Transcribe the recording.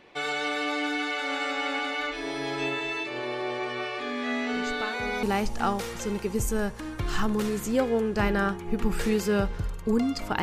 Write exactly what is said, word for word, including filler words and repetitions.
Vielleicht auch so eine gewisse Harmonisierung deiner Hypophyse und vor allem